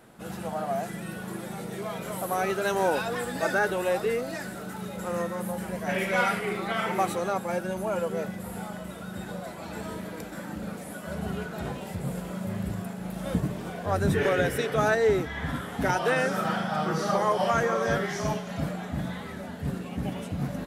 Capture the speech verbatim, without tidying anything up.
Sama kita mo, pada dole di, ano ano ano kayak, masuk na, apa itu mo ano kayak. Oh, ada subolecito ahí, cadena, pau payo de.